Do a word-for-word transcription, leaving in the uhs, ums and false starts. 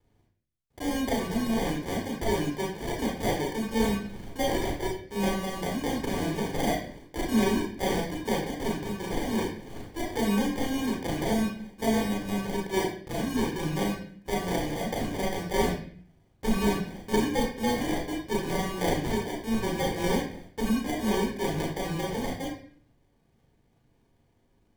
Ngân hàng ngân hàng đã thực hiện cuộc phẫu thuật tại Bộ Công Thương với cách thức là nhằm đảm bảo quyền hợp pháp, trách nhiệm và thúc đẩy phát triển kinh tế xã hội, góp phần nâng cao năng lực cạnh tranh và là mặt hàng dịch vụ có nhiều tiềm năng đem lại giá trị gia tăng cao. Tuy nhiên, lĩnh vực logistics Việt Nam lại chưa phát huy được lợi thế tính kết nối của hạ tầng logistics.